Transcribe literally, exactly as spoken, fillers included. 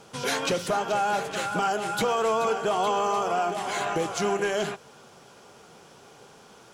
که فقط من تو رو دارم به جون